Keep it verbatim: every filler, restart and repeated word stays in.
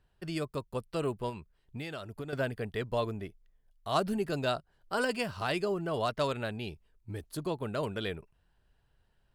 Library యొక్క కొత్త రూపం నేను అనుకున్నదానికంటే బాగుంది. ఆధునికంగా, అలాగే హాయిగా ఉన్న వాతావరణాన్ని మెచ్చుకోకుండా ఉండలేను.